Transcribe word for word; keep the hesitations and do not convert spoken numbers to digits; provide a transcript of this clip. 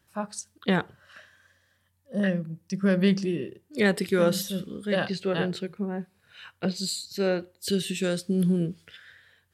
Fox. Ja. Øh, det kunne jeg virkelig... Ja, det gjorde også rigtig ja, stort ja. indtryk på mig. Og så, så, så synes jeg også, at hun